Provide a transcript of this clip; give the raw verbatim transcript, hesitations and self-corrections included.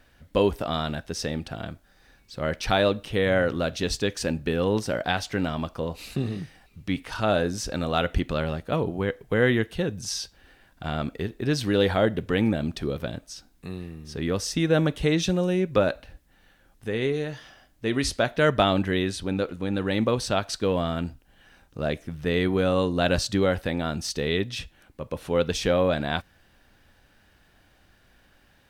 both on at the same time. So our childcare logistics and bills are astronomical because, and a lot of people are like, oh, where where are your kids? Um, it, it is really hard to bring them to events. Mm. So you'll see them occasionally, but they they respect our boundaries. When the when the Rainbow Sox go on, like they will let us do our thing on stage, but before the show and after.